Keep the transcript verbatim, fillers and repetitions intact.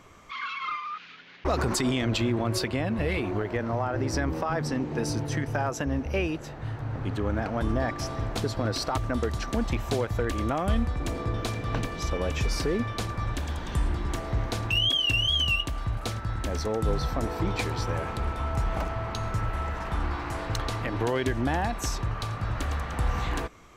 Welcome to E M G once again. Hey, we're getting a lot of these M fives in. This is two thousand eight. We'll be doing that one next. This one is stock number twenty-four thirty-nine. Just to let you see. Has all those fun features there. Embroidered mats.